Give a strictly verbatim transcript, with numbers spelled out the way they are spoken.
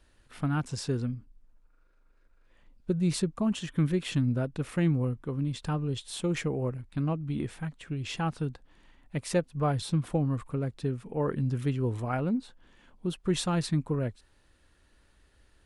fanaticism, but the subconscious conviction that the framework of an established social order cannot be effectually shattered except by some form of collective or individual violence was precise and correct.